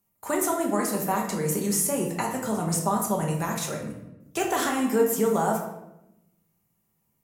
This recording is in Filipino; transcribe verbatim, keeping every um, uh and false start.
Quince only works with factories that use safe, ethical, and responsible manufacturing. Get the high-end goods you'll love